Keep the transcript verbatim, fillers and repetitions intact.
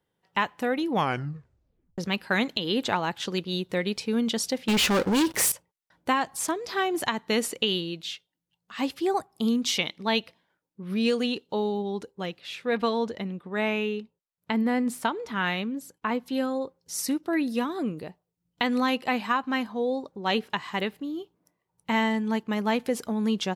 At thirty-one, is my current age, I'll actually be thirty-two in just a few short weeks, that sometimes at this age, I feel ancient, like really old, like shriveled and gray. And then sometimes I feel super young and like I have my whole life ahead of me and like my life is only just